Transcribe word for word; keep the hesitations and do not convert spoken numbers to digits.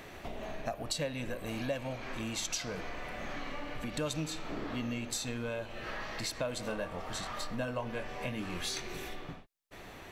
that will tell you that the level is true. If it doesn't, you need to uh, dispose of the level because it's no longer any use.